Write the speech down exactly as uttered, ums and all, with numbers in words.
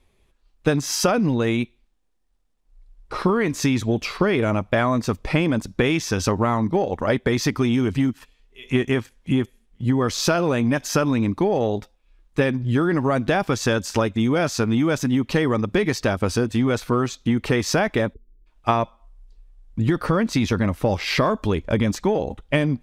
then suddenly currencies will trade on a balance of payments basis around gold, right? Basically, you if you if if you are settling net settling in gold, then you're going to run deficits like the U S and the U S and U K run the biggest deficits. U S first, U K second. Uh, your currencies are going to fall sharply against gold, and